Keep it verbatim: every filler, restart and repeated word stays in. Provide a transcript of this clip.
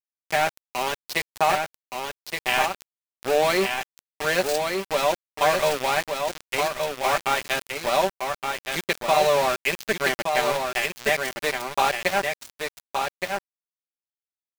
on TikTok, on TikTok, Roy, Riff, Roy, well, R O Y, well, R O Y I N, well, R I N. You can follow our Instagram account, our Instagram account, podcast, Next Fix Podcast.